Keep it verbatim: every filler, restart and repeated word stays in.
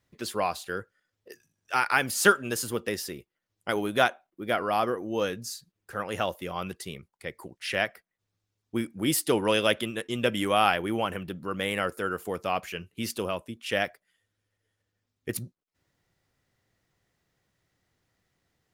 this roster, I, I'm certain this is what they see. All right, well, we've got we got Robert Woods currently healthy on the team. Okay, cool. Check. We we still really like in N W I. We want him to remain our third or fourth option. He's still healthy. Check. It's